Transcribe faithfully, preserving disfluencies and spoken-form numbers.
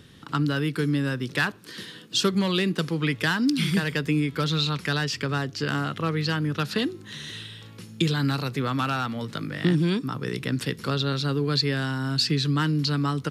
em dedico i m'he dedicat. Soc molt lenta publicant, encara que tingui coses al calaix que vaig revisant i refent. I la narrativa m'agrada molt, també. Vull dir que hem fet coses a dues i a sis mans amb altres